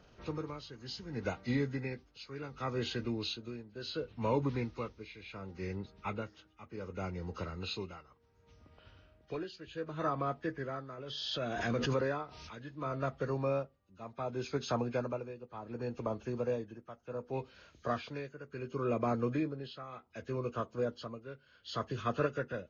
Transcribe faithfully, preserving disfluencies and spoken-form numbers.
October මාසයේ විසි වෙනිදා ඊයේ දිනේ ශ්‍රී ලංකාවේ සිදු වූ සිදුවීම් දෙස මව්බිමෙන් පුවත් විශේෂාංගයෙන් අදත් අපි අවධානය යොමු කරන්න සූදානම්. පොලිස් විශේෂ බහර අමාත්‍ය තිරාන් අලස් ඇමතිවරයා අජිත් මාන්නපෙරුම ගම්පහ දිස්ත්‍රික් සමග ජන බලවේග පාර්ලිමේන්තු මන්ත්‍රීවරයා ඉදිරිපත් කරපු ප්‍රශ්නයකට පිළිතුරු ලබා නොදීම නිසා ඇතිවුණු තත්ත්වයක් සමග සති හතරකට